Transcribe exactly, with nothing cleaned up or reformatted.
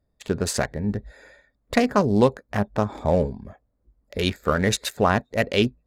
to the second, take a look at the home. A furnished flat at eight